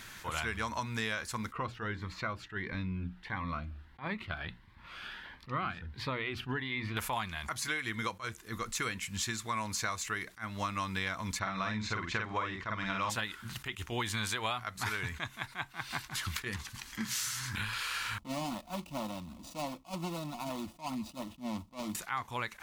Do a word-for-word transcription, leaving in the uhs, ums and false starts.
Absolutely, on, on the uh, it's on the crossroads of South Street and Town Lane. Okay. Right, so it's really easy to find then. Absolutely, and we've got both. We've got two entrances, one on South Street and one on the uh, on Town Lane. So whichever way you're coming along, so pick your poison, as it were. Absolutely. Jump in. Right, okay then. So other than a fine selection of both alcoholic